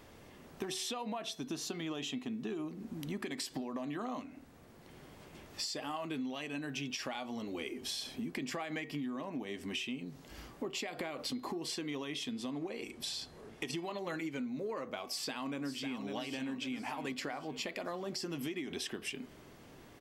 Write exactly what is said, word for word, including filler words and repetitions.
There's so much that this simulation can do, you can explore it on your own. Sound and light energy travel in waves. You can try making your own wave machine, or check out some cool simulations on waves. If you want to learn even more about sound energy sound and light energy and how they travel, check out our links in the video description.